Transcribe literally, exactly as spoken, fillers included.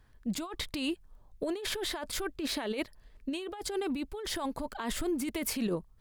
জোটটি ঊনিশশো সাতষট্টি সালের নির্বাচনে বিপুল সংখ্যক আসন জিতেছিল।